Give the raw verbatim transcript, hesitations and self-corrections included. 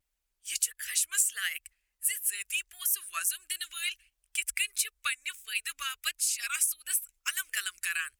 یہ چھ خشمس لائق ز ذٲتی پونسہٕ وۄزُم دنہٕ وٲلۍ کتھ کٔنۍ چھ پننہ فٲیدٕ باپت شرح سودس الم گلم کران۔